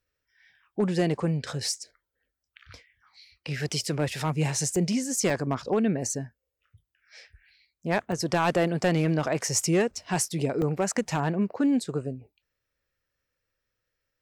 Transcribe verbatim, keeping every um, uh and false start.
wo du deine Kunden triffst. Ich würde dich zum Beispiel fragen, wie hast du es denn dieses Jahr gemacht, ohne Messe? Ja, also da dein Unternehmen noch existiert, hast du ja irgendwas getan, um Kunden zu gewinnen.